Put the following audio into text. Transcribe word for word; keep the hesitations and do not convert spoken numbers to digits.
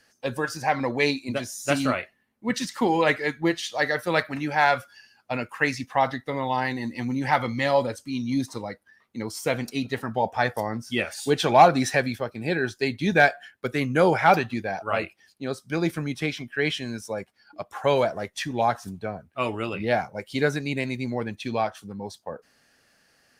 versus having to wait and that, just see. That's right. Which is cool. Like, which, like, I feel like when you have an, a crazy project on the line and, and when you have a male that's being used to like, you know, seven, eight different ball pythons. Yes. Which a lot of these heavy fucking hitters, they do that, but they know how to do that. Right. Like, you know, Billy from Mutation Creation is like a pro at like two locks and done. Oh, really? Yeah. Like he doesn't need anything more than two locks for the most part.